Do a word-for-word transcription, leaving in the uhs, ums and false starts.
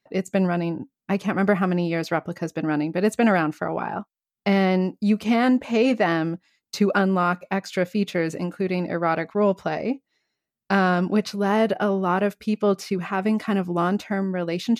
It's been running, I can't remember how many years Replica's been running, but it's been around for a while. And you can pay them to unlock extra features, including erotic role play, um, which led a lot of people to having kind of long-term relationships